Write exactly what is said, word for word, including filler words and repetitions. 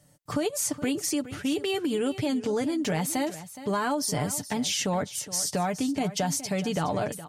Quince brings you premium European linen dresses, blouses, and shorts starting at just thirty dollars.